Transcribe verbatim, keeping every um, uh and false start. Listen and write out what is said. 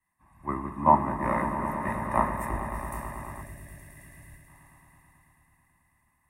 we would long ago have been done for.